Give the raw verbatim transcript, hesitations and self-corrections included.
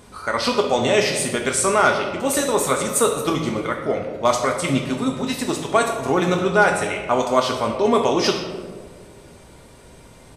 хорошо дополняющих себя персонажей, и после этого сразиться с другим игроком. Ваш противник и вы будете выступать в роли наблюдателей, а вот ваши фантомы получат